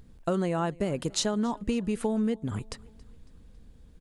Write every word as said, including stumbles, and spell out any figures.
Only I beg it shall not be before midnight.